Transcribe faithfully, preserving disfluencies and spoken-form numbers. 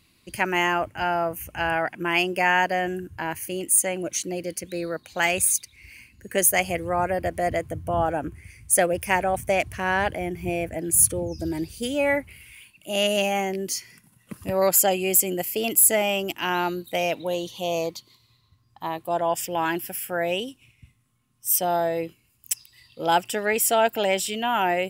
come out of our main garden uh, fencing, which needed to be replaced because they had rotted a bit at the bottom. So we cut off that part and have installed them in here. And we're also using the fencing um, that we had uh, got offline for free. So love to recycle, as you know.